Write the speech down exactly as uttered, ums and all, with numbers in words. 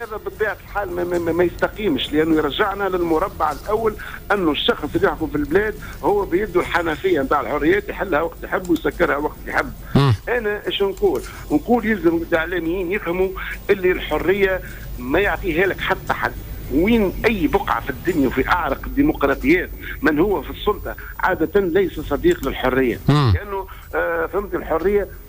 هذا بطبيعة الحال ما, ما, ما يستقيمش، لأنه يرجعنا للمربع الأول أنه الشخص اللي يحكم في البلاد هو بيده الحنفية نتاع الحريات، يحلها وقت يحب ويسكرها وقت يحب. أنا إيش نقول؟ نقول يلزم الإعلاميين يفهموا اللي الحرية ما يعطيها لك حتى حد. وين أي بقعة في الدنيا وفي أعرق الديمقراطيات من هو في السلطة عادة ليس صديق للحرية، لأنه آه فهمت الحرية